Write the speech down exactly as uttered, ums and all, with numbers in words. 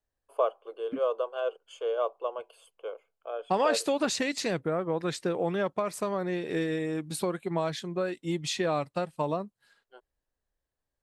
farklı geliyor. Adam her şeye atlamak istiyor. Her, Ama her... işte o da şey için yapıyor abi. O da işte onu yaparsam hani e, bir sonraki maaşımda iyi bir şey artar falan.